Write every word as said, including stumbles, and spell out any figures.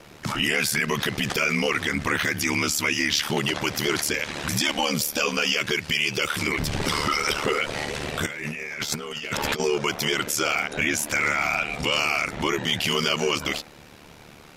Если бы капитан Морган проходил на своей шхуне по Тверце, где бы он встал на якорь передохнуть? Конечно, у яхт-клуба Тверца. Ресторан, бар, барбекю на воздухе.